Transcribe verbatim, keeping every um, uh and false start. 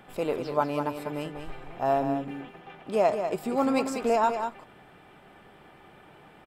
I feel it was runny enough for me. Um, yeah, if you want to mix split up,